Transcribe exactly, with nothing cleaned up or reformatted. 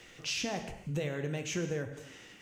check there to make sure they're